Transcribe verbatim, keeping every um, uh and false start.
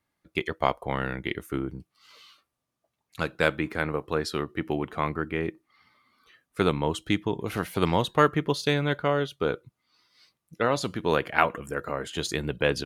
get your popcorn and get your food. Like that'd be kind of a place where people would congregate. For the most people, for, for the most part, people stay in their cars, but there are also people like out of their cars, just in the beds